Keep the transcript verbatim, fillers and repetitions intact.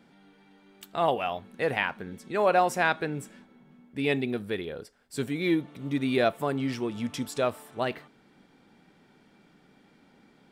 Oh well, it happens. You know what else happens? The ending of videos. So if you can do the uh, fun, usual YouTube stuff, like,